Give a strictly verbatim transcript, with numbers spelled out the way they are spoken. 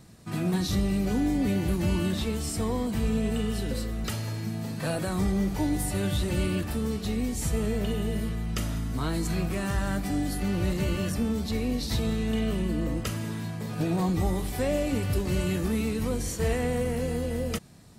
Imagine um minuto de sorrisos, cada um com seu jeito de ser, mas ligados no mesmo destino, um amor feito eu e você.